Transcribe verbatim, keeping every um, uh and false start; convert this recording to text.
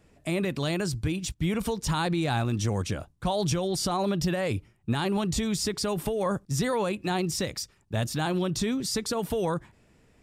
and Atlanta's beach, beautiful Tybee Island, Georgia. Call Joel Solomon today, nine one two, six oh four, oh eight nine six. That's nine one two, six oh four,